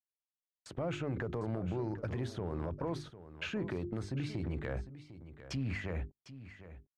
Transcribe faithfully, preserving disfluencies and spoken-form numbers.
Спашин, которому был адресован вопрос, шикает на собеседника. «Тише, тише,